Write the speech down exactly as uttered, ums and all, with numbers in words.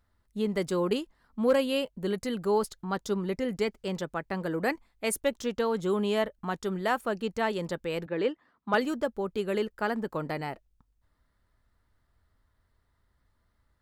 இந்த ஜோடி முறையே தி லிட்டில் கோஸ்ட் மற்றும் லிட்டில் டெத் என்ற பட்டங்களுடன், எஸ்பெக்ட்ரிடோ ஜூனியர் மற்றும் லா ஃபர்கிட்டா என்ற பெயர்களில் மல்யுத்தப் போட்டிகளில் கலந்து கொண்டனர்.